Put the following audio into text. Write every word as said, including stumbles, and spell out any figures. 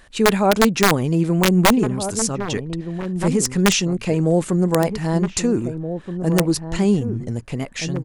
She would hardly join even when William was the subject, for his commission came all from the right hand too, and there was pain in the connection.